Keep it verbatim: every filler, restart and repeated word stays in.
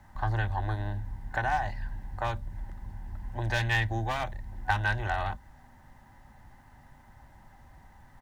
ความสำเร็จของมึงก็ได้ก็มึงจะยังไงกูก็ตามนั้นอยู่แล้วอะ